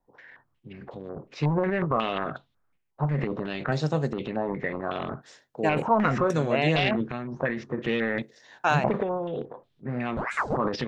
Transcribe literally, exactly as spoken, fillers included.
うんこう、チームメンバー食べていけない、会社食べていけないみたいな、いや、こう、そうなんですよそういうのもリアルね。に感じたりしてて、ほんはい。とこう、ね、あの、そうで仕